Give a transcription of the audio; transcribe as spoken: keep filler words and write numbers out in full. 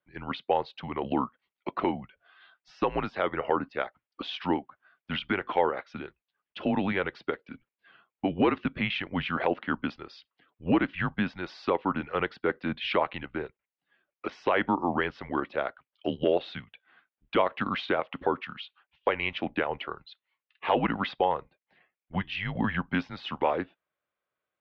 in response to an alert, a code. Someone is having a heart attack, a stroke. There's been a car accident. Totally unexpected. But what if the patient was your healthcare business? What if your business suffered an unexpected, shocking event? A cyber or ransomware attack, a lawsuit, doctor or staff departures, financial downturns. How would it respond? Would you or your business survive?